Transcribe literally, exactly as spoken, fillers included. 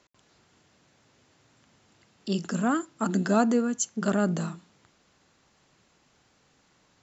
игра отгадывать города